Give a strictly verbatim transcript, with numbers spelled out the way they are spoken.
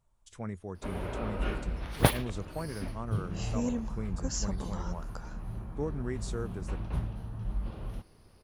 twenty fourteen to twenty fifteen, and was appointed an honorary fellow of Queens in twenty twenty-one. Gordon Reed served as the